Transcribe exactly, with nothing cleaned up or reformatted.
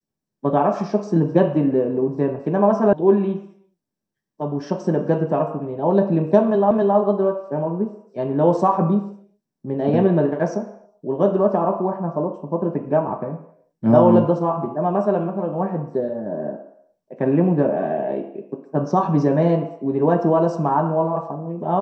ما تعرفش الشخص اللي بجد اللي اللي قدامك، انما مثلا تقول لي طب والشخص اللي بجد تعرفه منين؟ اقول لك اللي مكمل معاه لغايه دلوقتي، فاهم قصدي؟ يعني اللي هو صاحبي من ايام المدرسه ولغايه دلوقتي اعرفه، واحنا خلاص في فتره الجامعه، فاهم؟ اه ده اقول لك اه ده صاحبي. انما مثلا مثلا واحد آه، اكلمه ده آه، كنت كان صاحبي زمان ودلوقتي ولا اسمع عنه ولا اعرف عنه، يبقى